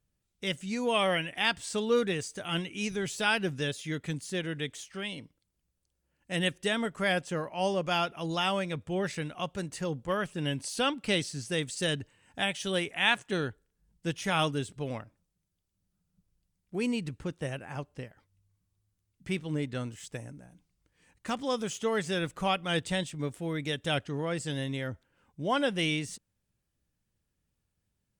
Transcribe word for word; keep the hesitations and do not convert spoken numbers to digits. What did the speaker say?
If you are an absolutist on either side of this, you're considered extreme. And if Democrats are all about allowing abortion up until birth, and in some cases they've said actually after the child is born, we need to put that out there. People need to understand that. A couple other stories that have caught my attention before we get Doctor Roizen in here. One of these